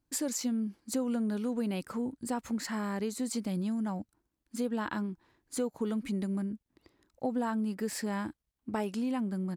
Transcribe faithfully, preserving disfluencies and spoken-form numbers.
सोरसिम जौ लोंनो लुबैनायखौ जाफुंसारै जुजिनायनि उनाव जेब्ला आं जौखौ लोंफिनदोंमोन, अब्ला आंनि गोसोआ बायग्लिलांदोंमोन।